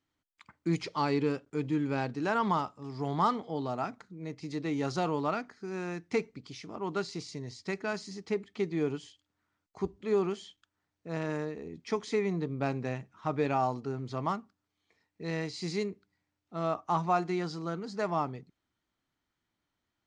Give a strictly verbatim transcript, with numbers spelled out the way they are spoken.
üç ayrı ödül verdiler ama roman olarak, neticede yazar olarak e, tek bir kişi var. O da sizsiniz. Tekrar sizi tebrik ediyoruz. Kutluyoruz. E, çok sevindim ben de haberi aldığım zaman. E, sizin e, Ahval'de yazılarınız devam ediyor.